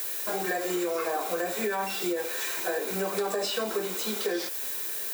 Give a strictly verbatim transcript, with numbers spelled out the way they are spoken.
Vous l'avez, on l'a, on l'a vu, hein, qui est euh, une orientation politique